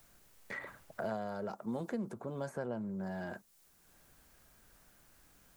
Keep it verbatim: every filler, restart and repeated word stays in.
آه لا، ممكن تكون مثلا